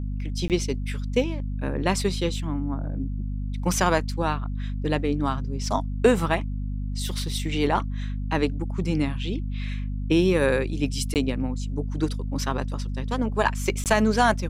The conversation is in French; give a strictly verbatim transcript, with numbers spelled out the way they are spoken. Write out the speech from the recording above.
cultiver cette pureté, euh, l'association euh, du conservatoire de l'abeille noire d'Ouessant œuvrait sur ce sujet-là avec beaucoup d'énergie. Et euh, il existait également aussi beaucoup d'autres conservatoires sur le territoire. Donc voilà, c'est, ça nous a interrogés.